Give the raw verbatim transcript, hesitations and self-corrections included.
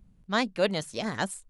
My goodness, yes.